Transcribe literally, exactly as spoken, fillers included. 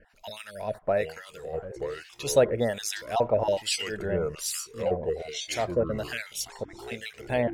on or off bike or otherwise. Just like, again, is there alcohol, sugar drinks, you know, chocolate in the house, cleaning the pants?